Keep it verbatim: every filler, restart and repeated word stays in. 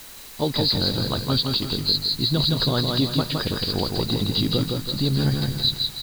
Holtzhausen, like most Cubans, is not inclined to give much credit for what they did in Cuba to the Americans.